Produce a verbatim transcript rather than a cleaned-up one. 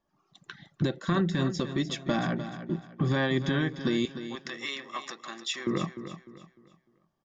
The contents of each bag vary directly with the aim of the conjurer.